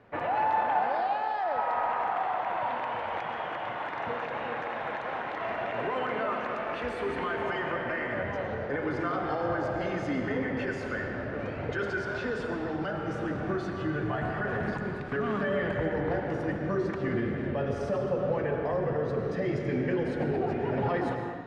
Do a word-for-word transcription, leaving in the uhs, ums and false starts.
Growing up, Kiss was my favorite band, and it was not always easy being a Kiss fan. Just as Kiss were relentlessly persecuted by critics, their fans were relentlessly persecuted by the self-appointed arbiters of taste in middle schools and high schools.